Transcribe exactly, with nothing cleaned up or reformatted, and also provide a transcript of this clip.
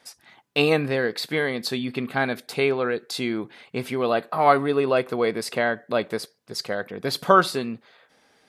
and their experience, so you can kind of tailor it to, if you were like, oh, I really like the way this character, like this this character, this person